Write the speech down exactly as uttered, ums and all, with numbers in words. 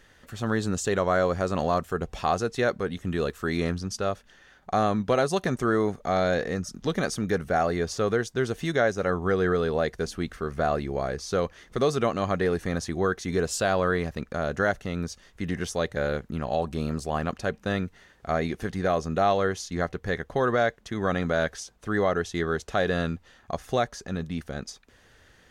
For some reason, the state of Iowa hasn't allowed for deposits yet, but you can do like free games and stuff. Um, but I was looking through uh, and looking at some good value. So there's there's a few guys that I really, really like this week for value-wise. So for those that don't know how daily fantasy works, you get a salary. I think uh, DraftKings, if you do just like a you know all games lineup type thing, uh, you get fifty thousand dollars. You have to pick a quarterback, two running backs, three wide receivers, tight end, a flex, and a defense.